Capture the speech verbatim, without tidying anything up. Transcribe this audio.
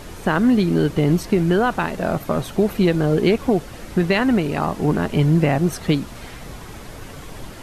sammenlignede danske medarbejdere for skofirmaet Eko med værnemagere under anden verdenskrig.